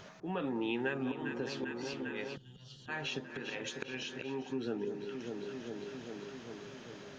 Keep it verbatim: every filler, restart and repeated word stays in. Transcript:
Uma menina monta sozinha numa faixa de pedestres em um cruzamento.